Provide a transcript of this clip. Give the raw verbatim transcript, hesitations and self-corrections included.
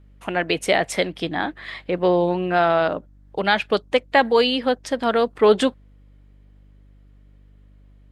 ওনার বেঁচে আছেন কিনা। এবং আহ, ওনার প্রত্যেকটা বই হচ্ছে ধরো প্রযুক্তি